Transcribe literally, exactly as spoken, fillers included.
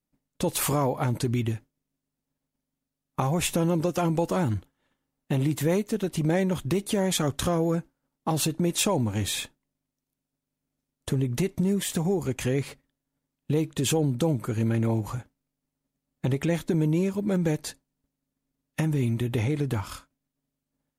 tot vrouw aan te bieden. Ahoshta nam dat aanbod aan en liet weten dat hij mij nog dit jaar zou trouwen als het midzomer is. Toen ik dit nieuws te horen kreeg, leek de zon donker in mijn ogen en ik legde me neer op mijn bed en weende de hele dag.